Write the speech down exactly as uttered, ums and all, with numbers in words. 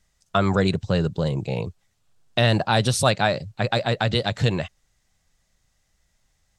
I'm ready to play the blame game. And I just like I I I, I did I couldn't